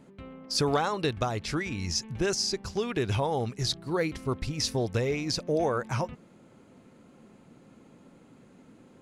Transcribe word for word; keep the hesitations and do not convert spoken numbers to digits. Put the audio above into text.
Surrounded by trees, this secluded home is great for peaceful days or out